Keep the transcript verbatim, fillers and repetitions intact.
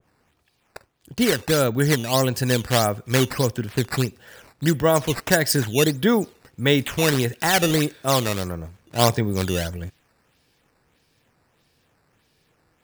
Dear Dub, we're hitting Arlington Improv, May twelfth through the fifteenth. New Braunfels, Texas, what it do? May twentieth. Abilene. Oh, no, no, no, no. I don't think we're going to do Abilene.